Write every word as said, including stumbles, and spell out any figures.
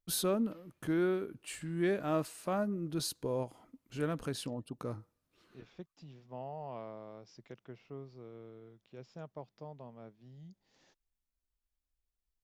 sonne que tu es un fan de sport. J'ai l'impression en tout cas. Effectivement, euh, c'est quelque chose euh, qui est assez important dans ma vie.